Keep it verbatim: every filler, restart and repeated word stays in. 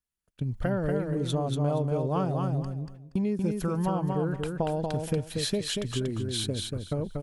When Perry was on Melville Island, he needed the thermometer to fall to fifty-six degrees, said Cope.